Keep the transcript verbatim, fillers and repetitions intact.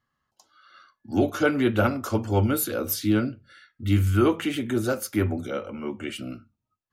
Wo können wir dann Kompromisse erzielen, die wirkliche Gesetzgebung ermöglichen?